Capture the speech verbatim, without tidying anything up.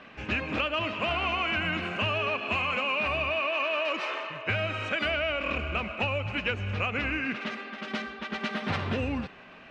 И продолжается полет в бессмертном подвиге страны.